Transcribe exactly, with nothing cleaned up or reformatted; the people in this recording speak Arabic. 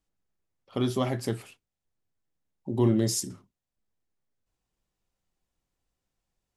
خلص واحد صفر. جول ميسي.